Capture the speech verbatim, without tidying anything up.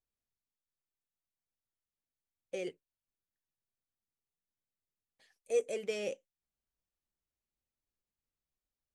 El, el, el de